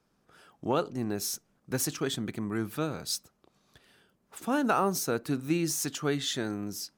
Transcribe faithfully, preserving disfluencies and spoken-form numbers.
worldliness, the situation became reversed. Find the answer to these situations